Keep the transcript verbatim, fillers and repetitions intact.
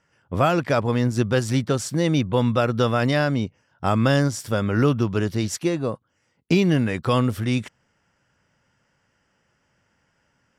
Walka pomiędzy bezlitosnymi bombardowaniami a męstwem ludu brytyjskiego, inny konflikt